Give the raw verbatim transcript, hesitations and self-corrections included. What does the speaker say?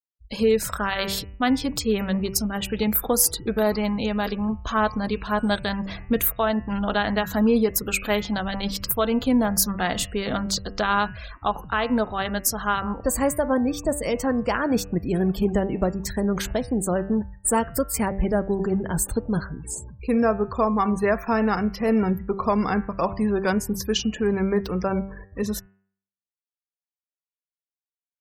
hilfreich, manche Themen, wie zum Beispiel den Frust über den ehemaligen Partner, die Partnerin mit Freunden oder in der Familie zu besprechen, aber nicht vor den Kindern zum Beispiel, und da auch eigene Räume zu haben. Das heißt aber nicht, dass Eltern gar nicht mit ihren Kindern über die Trennung sprechen sollten, sagt Sozialpädagogin Astrid Machens. Kinder bekommen, haben sehr feine Antennen und die bekommen einfach auch diese ganzen Zwischentöne mit, und dann ist es